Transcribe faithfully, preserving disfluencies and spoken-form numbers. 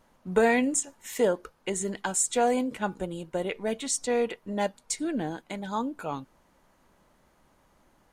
Burns Philp is an Australian company but it registered Neptuna in Hong Kong.